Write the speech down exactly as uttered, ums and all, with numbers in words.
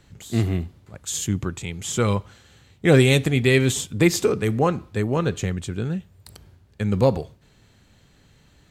mm-hmm. like super teams. So, you know, the Anthony Davis, they still they won they won a championship, didn't they? In the bubble.